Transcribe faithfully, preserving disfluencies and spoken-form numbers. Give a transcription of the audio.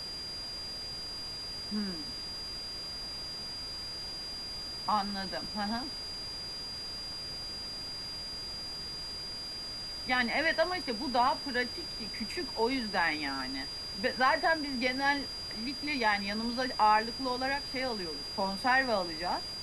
Hımm. Anladım. Hı hı. Yani, evet ama, işte, bu daha pratik ki küçük o yüzden yani. Ve zaten biz genellikle, yani, yanımıza ağırlıklı olarak şey alıyoruz, konserve alacağız.